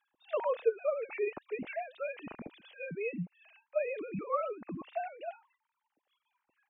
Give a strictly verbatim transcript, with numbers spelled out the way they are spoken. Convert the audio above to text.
Translated by Isadora Lucasaga.